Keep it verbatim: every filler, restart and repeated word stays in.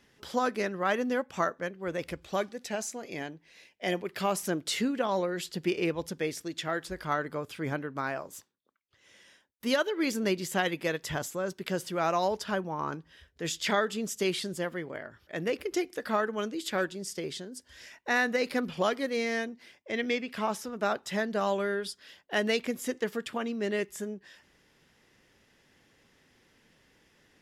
plug-in right in their apartment where they could plug the Tesla in, and it would cost them two dollars to be able to basically charge their car to go three hundred miles. The other reason they decided to get a Tesla is because throughout all Taiwan, there's charging stations everywhere. And they can take their car to one of these charging stations and they can plug it in, and it maybe costs them about ten dollars, and they can sit there for twenty minutes and